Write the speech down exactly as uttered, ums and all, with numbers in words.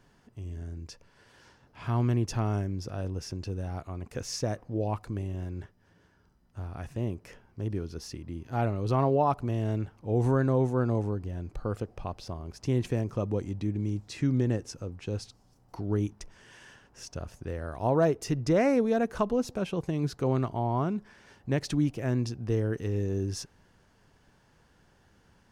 And how many times I listened to that on a cassette Walkman, uh, I think. Maybe it was a C D. I don't know. It was on a Walkman over and over and over again. Perfect pop songs. Teenage Fan Club, What You Do to Me. Two minutes of just great stuff there. All right. Today, we got a couple of special things going on. Next weekend, there is